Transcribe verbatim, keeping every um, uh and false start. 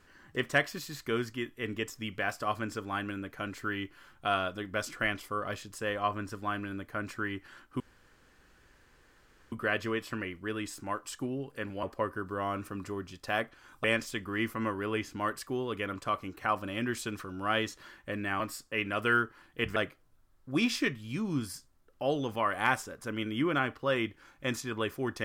If Texas just goes get and gets the best offensive lineman in the country, uh, the best transfer, I should say, offensive lineman in the country, who who graduates from a really smart school, and Juan Parker Braun from Georgia Tech, advanced degree from a really smart school. Again, I'm talking Calvin Anderson from Rice, and now it's another. It like we should use all of our assets. I mean, you and I played N C double A four ten